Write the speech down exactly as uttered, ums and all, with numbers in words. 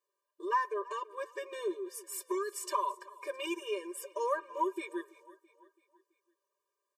Lather up with the news, sports talk, comedians, or movie review.